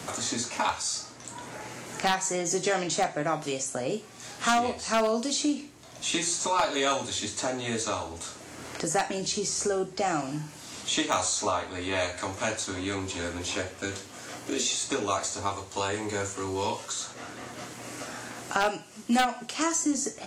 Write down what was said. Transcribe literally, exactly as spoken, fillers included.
This is Cass. Cass is a German Shepherd, obviously. How how old is she? She's slightly older. She's ten years old. Does that mean she's slowed down? She has slightly, yeah, compared to a young German Shepherd. But she still likes to have a play and go for walks. Um, now, Cass is